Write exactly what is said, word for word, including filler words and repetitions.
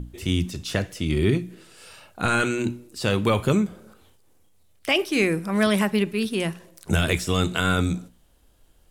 to you to chat to you. Um, so welcome. Thank you. I'm really happy to be here. No, excellent. Um,